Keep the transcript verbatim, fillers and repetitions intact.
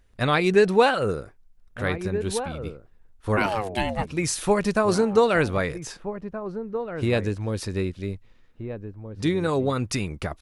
And I did well, cried Andrew Speedy, for I have gained at least forty thousand dollars by it. He added more sedately, Do you know one thing, Captain?